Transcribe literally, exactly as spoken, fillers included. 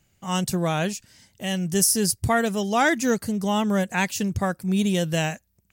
entourage, and this is part of a larger conglomerate Action Park Media that